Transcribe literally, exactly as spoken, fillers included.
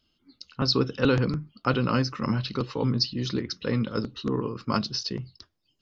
As with Elohim, Adonai's grammatical form is usually explained as a plural of majesty.